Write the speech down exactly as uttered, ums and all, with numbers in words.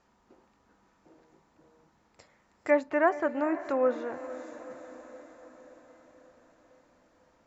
каждый раз одно и тоже